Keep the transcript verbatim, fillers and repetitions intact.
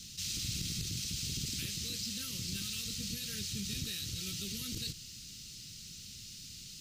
I have to let you know, not all the competitors can do that. And of the ones that